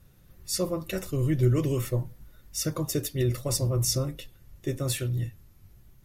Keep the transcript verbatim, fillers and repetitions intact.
cent vingt-quatre rue de Laudrefang, cinquante-sept mille trois cent vingt-cinq Déthun-sur-Nied